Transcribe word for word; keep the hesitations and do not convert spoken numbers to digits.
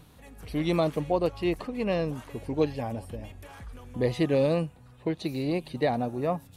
줄기만 좀 뻗었지 크기는 그 굵어지지 않았어요. 매실은 솔직히 기대 안 하고요.